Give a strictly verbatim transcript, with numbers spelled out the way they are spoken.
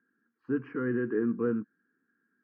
Situated in Blen